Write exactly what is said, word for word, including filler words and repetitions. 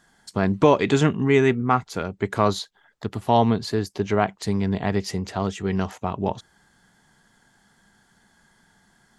explain. But it doesn't really matter because the performances, the directing, and the editing tells you enough about what's